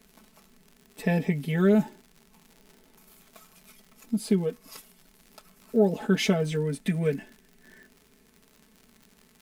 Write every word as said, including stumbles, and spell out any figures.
Ted Higuera. Let's see what Orel Hershiser was doing.